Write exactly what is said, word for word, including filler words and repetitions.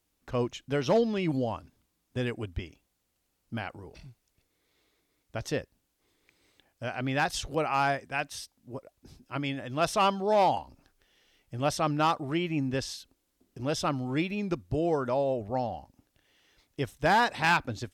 coach, there's only one that it would be, Matt Rhule. That's it. I mean, that's what I, that's what, I mean, unless I'm wrong, unless I'm not reading this, unless I'm reading the board all wrong, if that happens, if